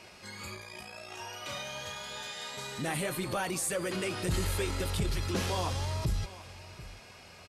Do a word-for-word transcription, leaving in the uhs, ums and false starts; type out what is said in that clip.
Now everybody serenade the new faith of Kendrick Lamar.